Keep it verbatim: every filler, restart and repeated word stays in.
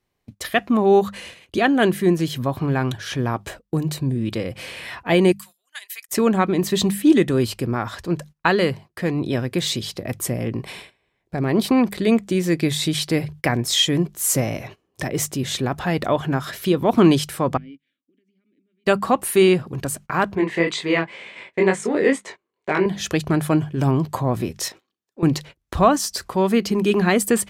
Treppen hoch, die anderen fühlen sich wochenlang schlapp und müde. Eine Corona-Infektion haben inzwischen viele durchgemacht und alle können ihre Geschichte erzählen. Bei manchen klingt diese Geschichte ganz schön zäh. Da ist die Schlappheit auch nach vier Wochen nicht vorbei. Der Kopfweh und das Atmen fällt schwer. Wenn das so ist, dann spricht man von Long-Covid. Und Post-Covid hingegen heißt es,